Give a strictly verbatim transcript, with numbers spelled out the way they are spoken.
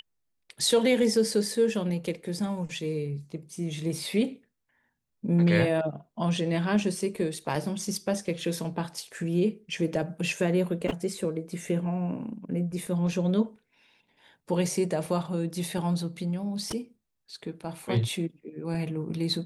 Sur les réseaux sociaux, j'en ai quelques-uns où j'ai des petits, je les suis. Mais Ok. euh, en général, je sais que, par exemple, s'il se passe quelque chose en particulier, je vais d'ab- je vais aller regarder sur les différents, les différents journaux pour essayer d'avoir euh, différentes opinions aussi. Parce que parfois, Oui. tu, ouais, le- les,